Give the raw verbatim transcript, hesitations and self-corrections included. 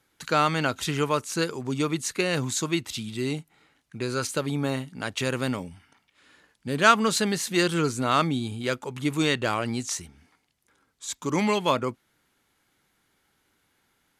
Tkáme na křižovatce u Budějovické Husovy třídy, kde zastavíme na červenou. Nedávno se mi svěřil známý, jak obdivuje dálnici. Z Krumlova do